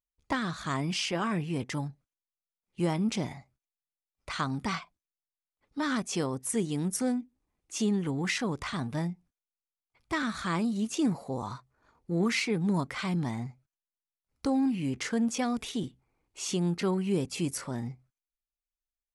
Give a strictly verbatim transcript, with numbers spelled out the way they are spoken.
大寒十二月中，元稹，唐代。腊酒自迎尊，金炉受炭温。大寒一尽火，无事莫开门。冬与春交替，星周月俱存。